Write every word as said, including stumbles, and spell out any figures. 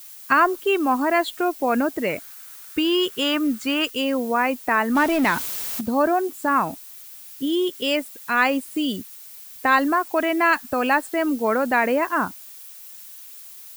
ᱟᱢ ᱠᱤ ᱢᱚᱦᱟᱨᱟᱥᱴᱨᱚ ᱯᱚᱱᱚᱛ ᱨᱮ ᱯᱤ ᱮᱢ ᱡᱮ ᱮ ᱳᱣᱟᱭ ᱛᱟᱞᱢᱟ ᱨᱮᱱᱟᱜ ᱫᱷᱚᱨᱚᱱ ᱥᱟᱣ ᱤ ᱮᱥ ᱟᱭ ᱥᱤ ᱛᱟᱞᱢᱟ ᱠᱚᱨᱮᱱᱟᱜ ᱛᱚᱞᱟᱥᱨᱮᱢ ᱜᱚᱲᱚ ᱫᱟᱲᱮᱭᱟᱜᱼᱟ ?